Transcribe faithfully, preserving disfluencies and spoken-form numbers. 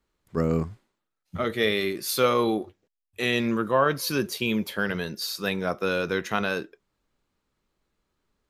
bro. Okay, so in regards to the team tournaments thing that the they're trying to